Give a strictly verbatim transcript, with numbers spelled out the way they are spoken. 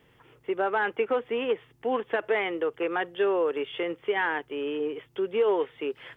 Si va avanti così, pur sapendo che maggiori scienziati, studiosi